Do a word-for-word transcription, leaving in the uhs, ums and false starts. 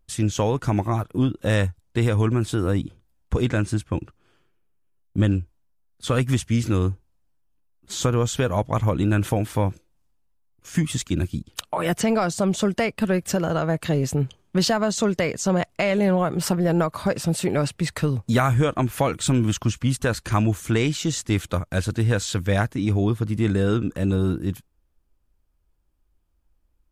sin sårede kammerat ud af det her hul, man sidder i, på et eller andet tidspunkt, men så ikke vil spise noget, så er det også svært at opretholde en eller anden form for fysisk energi. Og jeg tænker også, som soldat kan du ikke tillade dig at være kræsen. Hvis jeg var soldat, som er alle indrømme, så vil jeg nok højst sandsynligt også spise kød. Jeg har hørt om folk, som vil skulle spise deres camouflagestifter, altså det her sværte i hovedet, fordi det er lavet af noget... Et